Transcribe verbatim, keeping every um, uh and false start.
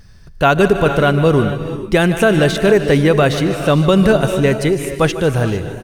कागदपत्रांवरून त्यांचा लष्करे तय्यबाशी संबंध असल्याचे स्पष्ट झाले.